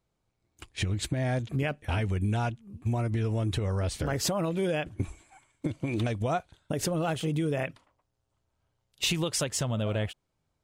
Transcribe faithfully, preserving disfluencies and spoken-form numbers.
She looks mad. Yep. I would not want to be the one to arrest her. Like someone will do that. Like what? Like someone will actually do that. She looks like someone that would actually.